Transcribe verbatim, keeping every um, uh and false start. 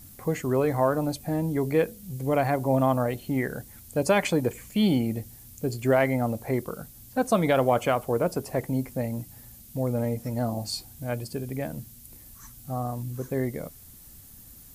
push really hard on this pen, you'll get what I have going on right here. That's actually the feed that's dragging on the paper. That's something you got to watch out for. That's a technique thing more than anything else. I just did it again. Um, but there you go.